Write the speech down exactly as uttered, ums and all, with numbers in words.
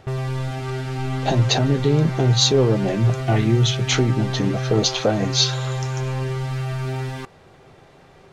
Pentamidine and suramin are used for treatment in the first phase.